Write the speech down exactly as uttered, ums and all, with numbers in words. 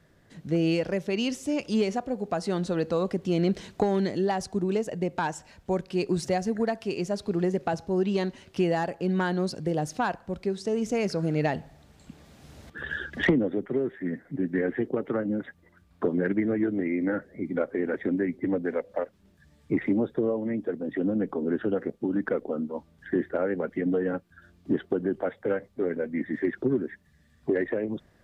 de referirse y esa preocupación sobre todo que tienen con las curules de paz, porque usted asegura que esas curules de paz podrían quedar en manos de las FARC. ¿Por qué usted dice eso, general? Sí, nosotros sí, desde hace cuatro años con Ervin Hoyos Medina y la Federación de Víctimas de la Paz hicimos toda una intervención en el Congreso de la República cuando se estaba debatiendo ya después del fast track de las dieciséis curules. Y ahí sabemos